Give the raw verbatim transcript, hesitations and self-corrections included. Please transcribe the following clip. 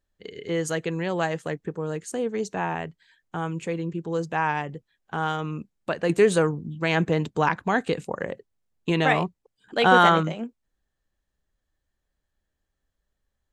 is like in real life, like people are like slavery is bad, um, trading people is bad, um, but like there's a rampant black market for it, you know, right. like with um, anything.